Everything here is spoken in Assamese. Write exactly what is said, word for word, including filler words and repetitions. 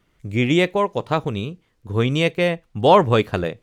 গিৰিয়েকৰ কথা শুনি ঘৈণীয়েকে বৰ ভয় খালে